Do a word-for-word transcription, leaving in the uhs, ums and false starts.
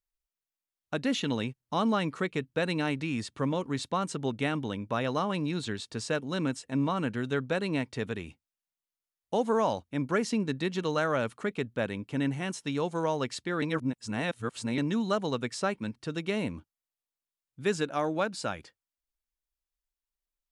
Additionally, online cricket betting I Ds promote responsible gambling by allowing users to set limits and monitor their betting activity. Overall, embracing the digital era of cricket betting can enhance the overall experience and a new level of excitement to the game. Visit our website.